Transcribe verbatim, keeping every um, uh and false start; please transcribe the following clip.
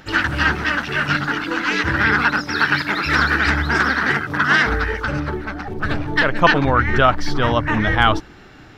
Got a couple more ducks still up in the house.